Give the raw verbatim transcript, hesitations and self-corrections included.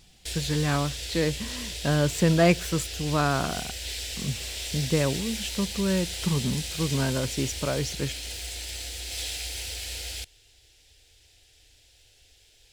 Съжалявах, че а, се наех с това дело, защото е трудно. Трудно е да се изправи срещу